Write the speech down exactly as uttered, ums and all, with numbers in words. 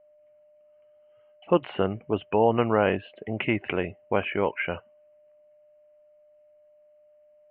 Hudson was born and raised in Keighley, West Yorkshire.